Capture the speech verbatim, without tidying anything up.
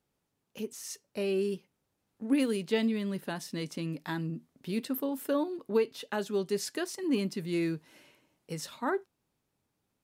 It's a really genuinely fascinating and beautiful film, which, as we'll discuss in the interview, is hard